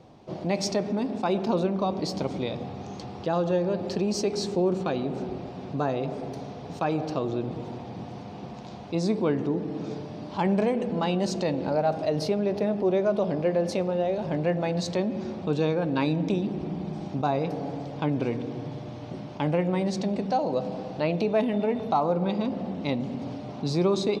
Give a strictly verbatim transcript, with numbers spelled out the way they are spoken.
Next step में five thousand को आप इस तरफ ले आए, क्या हो जाएगा three six four five by five thousand is equal two hundred minus ten. अगर आप एलसीएम लेते हैं पूरे का तो हंड्रेड एलसीएम आ जाएगा, हंड्रेड माइनस टेन हो जाएगा ninety by hundred. Hundred minus ten कितना होगा, नाइन्टी बाई हंड्रेड, पावर में है n, ज़ीरो से